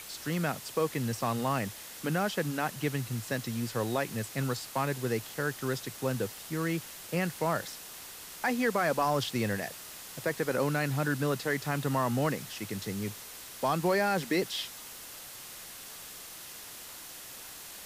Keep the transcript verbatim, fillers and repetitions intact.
stream outspokenness online, Minaj had not given consent to use her likeness and responded with a characteristic blend of fury and farce. "I hereby abolish the internet. Effective at oh nine hundred military time tomorrow morning," she continued. "Bon voyage, bitch."